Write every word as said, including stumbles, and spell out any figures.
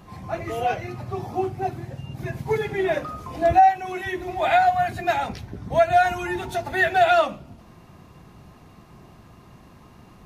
الإسرائيل خوتنا في كل البلاد. حنا لا نريد معاونة معهم ولا نريد التطبيع معهم.